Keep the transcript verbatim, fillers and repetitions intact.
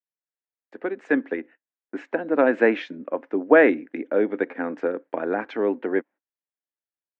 To put it simply, the standardization of the way the over-the-counter bilateral derivative